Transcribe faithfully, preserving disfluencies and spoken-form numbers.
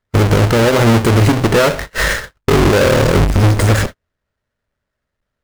انت واضح ان التدريب بتاعك في المنتخب.